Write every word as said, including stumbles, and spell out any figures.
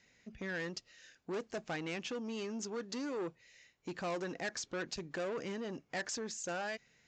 parent with the financial means would do. He called an expert to go in and exercise